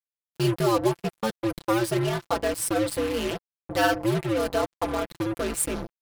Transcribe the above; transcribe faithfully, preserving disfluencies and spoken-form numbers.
কিন্তু অৱশেষত ওঠৰ জনীয়া সদস্যৰ জুৰীয়ে দ্য গুড ৰ'ডক সমৰ্থন কৰিছিল।